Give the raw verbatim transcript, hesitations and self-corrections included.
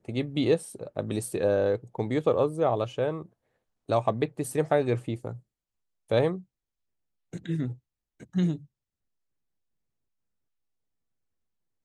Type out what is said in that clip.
تجيب بي اس بلايست... آه... كمبيوتر قصدي، علشان لو حبيت تستريم حاجة غير فيفا، فاهم؟